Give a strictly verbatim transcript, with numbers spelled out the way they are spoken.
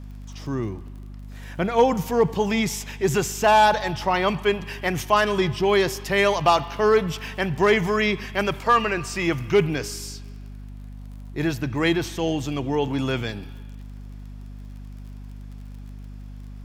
It's true. An Ode for a Police is a sad and triumphant and finally joyous tale about courage and bravery and the permanency of goodness. It is the greatest souls in the world we live in.